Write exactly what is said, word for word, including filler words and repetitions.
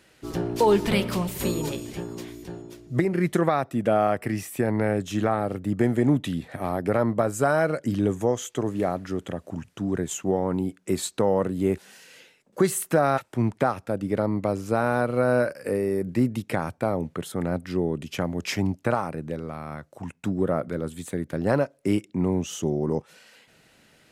Oltre i confini. Ben ritrovati da Cristian Gilardi, benvenuti a Gran Bazar, il vostro viaggio tra culture, suoni e storie. Questa puntata di Gran Bazar è dedicata a un personaggio, diciamo, centrale della cultura della Svizzera italiana e non solo.